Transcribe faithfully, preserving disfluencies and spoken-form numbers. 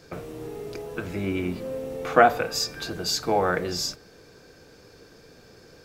The preface to the score is